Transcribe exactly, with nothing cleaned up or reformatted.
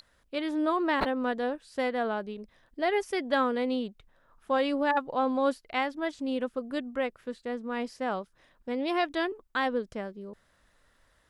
It is no matter, mother, said Aladdin. Let us sit down and eat, for you have almost as much need of a good breakfast as myself. When we have done, I will tell you.